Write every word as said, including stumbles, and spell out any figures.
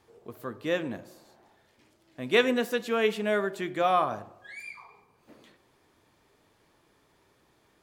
with forgiveness and giving the situation over to God.